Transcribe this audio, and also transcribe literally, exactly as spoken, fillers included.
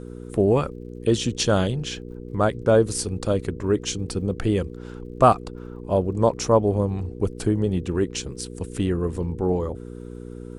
Four, as you change, make Davison take a direction to Nepean, but I would not trouble him with too many directions, for fear of embroil.